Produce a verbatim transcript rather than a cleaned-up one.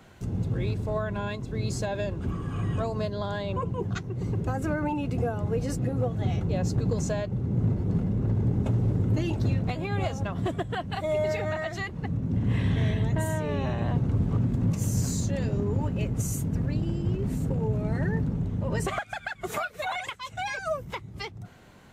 three four nine three seven Roman line. That's where we need to go. We just Googled it. Yes, Google said. Thank you. And here it is. No. Could you imagine? Okay, let's see. So it's three, four. What was that?